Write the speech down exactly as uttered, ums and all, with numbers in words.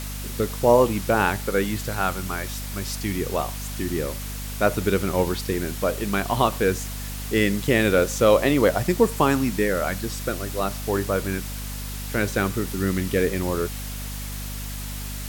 the quality back that I used to have in my my studio. Well, studio, that's a bit of an overstatement, but in my office in Canada. So anyway, I think we're finally there. I just spent like the last forty-five minutes trying to soundproof the room and get it in order.